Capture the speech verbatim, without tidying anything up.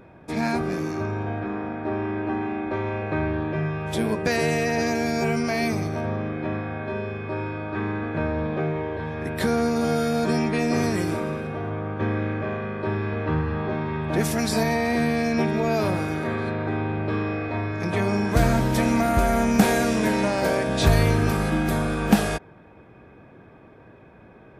Happy to a better man. It couldn't be any difference than it was. And you're wrapped in my memory like chains.